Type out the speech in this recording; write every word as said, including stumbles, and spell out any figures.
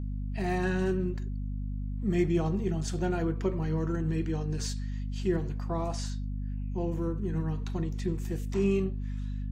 and maybe on, you know, so then I would put my order in maybe on this here on the cross over, you know, around twenty-two fifteen.